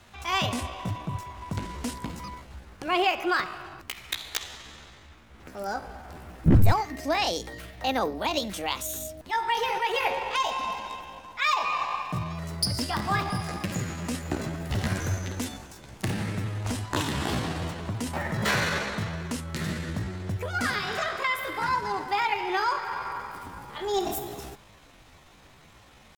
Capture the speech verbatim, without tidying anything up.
Hey! I'm right here, come on. Hello? Don't play in a wedding dress. Yo, right here, right here! Hey! Hey! What, you got one? Come on, you gotta pass the ball a little better, you know? I mean, it's...